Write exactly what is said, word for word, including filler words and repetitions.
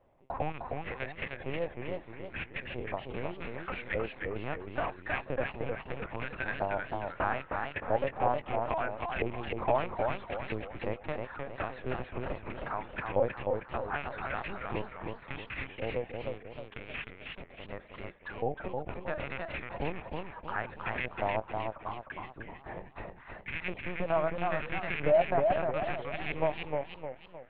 Momentan